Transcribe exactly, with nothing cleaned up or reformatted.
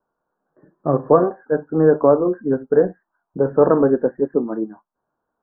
El fons és primer de còdols i després de sorra amb vegetació submarina.